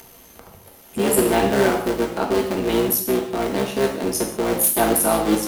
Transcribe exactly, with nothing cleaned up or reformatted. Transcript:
He is a member of the Republican Main Street Partnership and supports Stem Cell Research.